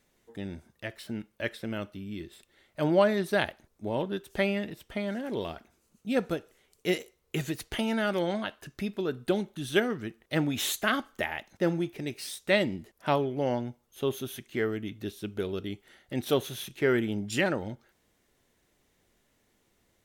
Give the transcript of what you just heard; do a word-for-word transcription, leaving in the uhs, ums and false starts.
in X, X amount of years. And why is that? Well, it's paying, it's paying out a lot. Yeah, but it, if it's paying out a lot to people that don't deserve it, and we stop that, then we can extend how long Social Security, disability, and Social Security in general